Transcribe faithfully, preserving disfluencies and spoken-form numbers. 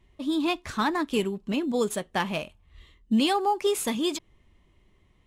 नहीं है खाना के रूप में बोल सकता है। नियमों की सही